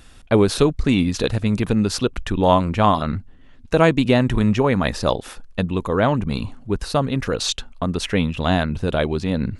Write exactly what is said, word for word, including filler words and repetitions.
I was so pleased at having given the slip to Long John that I began to enjoy myself and look around me with some interest on the strange land that I was in.